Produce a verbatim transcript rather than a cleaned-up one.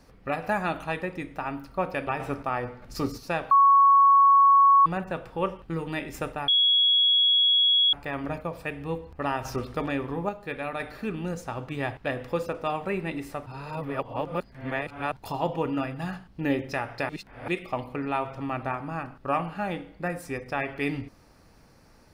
และถ้าหากใครได้ติดตามก็จะได้สไตล์สุดแซ่บมันจะโพสต์ลงในอินสตาแกรมและก็เฟซบุ๊กล่าสุดก็ไม่รู้ว่าเกิดอะไรขึ้นเมื่อสาวเบียร์ได้โพสต์สตอรี่ในอินสตาแกรมขอบ่นแม่ครับขอบ่นหน่อยนะเหนื่อยจากจากชีวิตของคนเราธรรมดามากร้องไห้ได้เสียใจเป็น